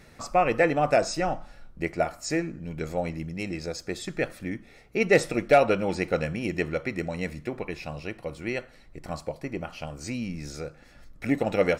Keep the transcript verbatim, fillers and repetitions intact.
Transport et d'alimentation, déclare-t-il, nous devons éliminer les aspects superflus et destructeurs de nos économies et développer des moyens vitaux pour échanger, produire et transporter des marchandises. Plus controversé